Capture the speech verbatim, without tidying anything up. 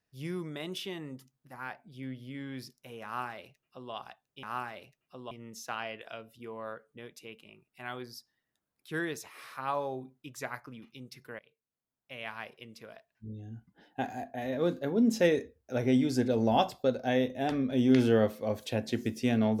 You mentioned that you use A I a lot, A I a lot inside of your note-taking. And I was curious how exactly you integrate A I into it. Yeah, I, I would I wouldn't say like I use it a lot, but I am a user of, of ChatGPT and all